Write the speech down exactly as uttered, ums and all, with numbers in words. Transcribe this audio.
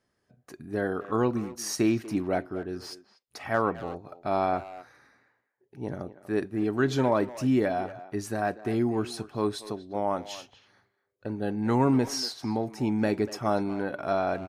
their early safety record is terrible. Uh, you know, the the original idea is that they were supposed to launch an enormous multi-megaton uh,